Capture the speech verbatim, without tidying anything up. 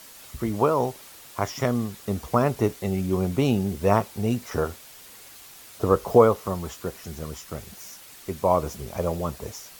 free will, Hashem implanted in a human being that nature to recoil from restrictions and restraints. It bothers me. I don't want this.